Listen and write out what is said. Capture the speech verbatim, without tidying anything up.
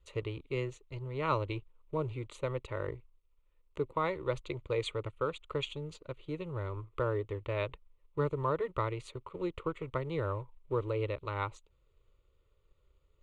city is, in reality, one huge cemetery, the quiet resting place where the first Christians of heathen Rome buried their dead, where the martyred bodies so cruelly tortured by Nero were laid at last.